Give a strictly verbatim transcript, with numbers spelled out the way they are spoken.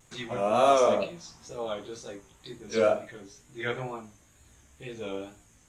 Oh. Seconds. So I just like did this yeah. one because the other one is a